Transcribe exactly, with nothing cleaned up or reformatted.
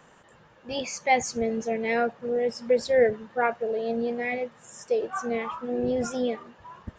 These specimens are now preserved properly in the United States National Museum.